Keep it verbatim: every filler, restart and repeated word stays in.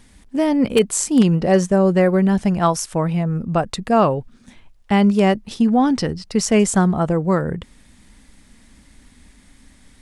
Then it seemed as though there were nothing else for him but to go, and yet he wanted to say some other word.